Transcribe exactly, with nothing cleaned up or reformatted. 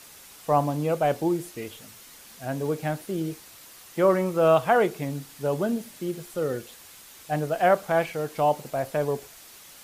from a nearby buoy station. And we can see during the hurricane, the wind speed surged and the air pressure dropped by several